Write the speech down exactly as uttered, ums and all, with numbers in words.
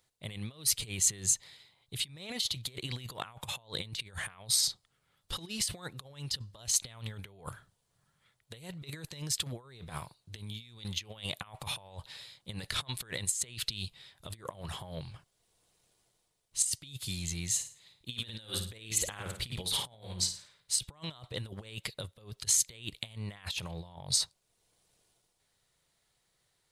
And in most cases, if you managed to get illegal alcohol into your house, police weren't going to bust down your door. They had bigger things to worry about than you enjoying alcohol in the comfort and safety of your own home. Speakeasies, even those based out of people's homes, sprung up in the wake of both the state and national laws.